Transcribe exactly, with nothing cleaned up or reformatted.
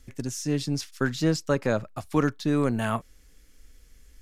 the decisions for just like a, a foot or two, and now